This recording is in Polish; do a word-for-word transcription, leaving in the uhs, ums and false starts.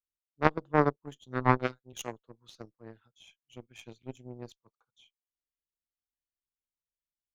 Nawet wolę pójść na nogach, niż autobusem pojechać, żeby się z ludźmi nie spotkać.